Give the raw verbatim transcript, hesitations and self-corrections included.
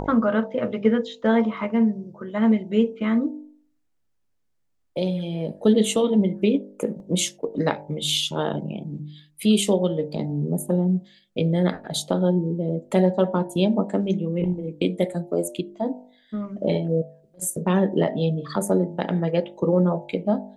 اصلا جربتي قبل كده تشتغلي حاجة من كلها من البيت يعني؟ آه، كل الشغل من البيت مش ك- لا مش آه، يعني في شغل كان مثلا ان انا اشتغل ثلاث اربع ايام واكمل يومين من البيت، ده كان كويس جدا. مم. آه، بس بعد لا يعني حصلت بقى اما جت كورونا وكده.